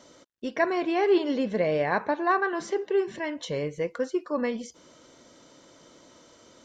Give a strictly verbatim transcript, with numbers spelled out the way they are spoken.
I camerieri in livrea parlavano sempre in francese, così come gli